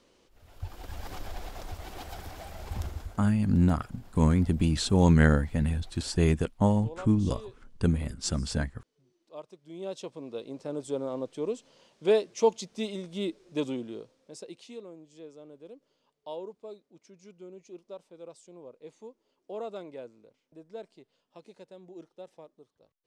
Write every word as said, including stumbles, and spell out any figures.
I am not going to be so American as to say that all true love demands some sacrifice. Artık dünya çapında internet üzerinden anlatıyoruz ve çok ciddi ilgi de duyuluyor. Mesela iki yıl önce zannederim Avrupa Uçucu Dönücü Irklar Federasyonu var, E F U. Oradan geldiler. Dediler ki hakikaten bu ırklar farklı ırklar.